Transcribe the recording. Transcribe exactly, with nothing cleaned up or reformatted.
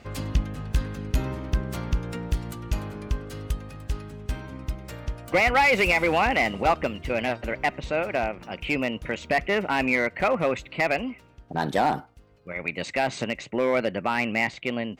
Grand Rising, everyone, and welcome to another episode of A Human Perspective. I'm your co-host, Kevin. And I'm John. Where we discuss and explore the divine masculine